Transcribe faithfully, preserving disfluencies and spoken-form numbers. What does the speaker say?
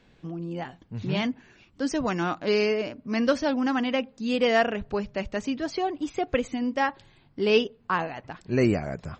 comunidad. Uh-huh. Bien. Entonces, bueno, eh, Mendoza de alguna manera quiere dar respuesta a esta situación y se presenta Ley Ágata. Ley Ágata.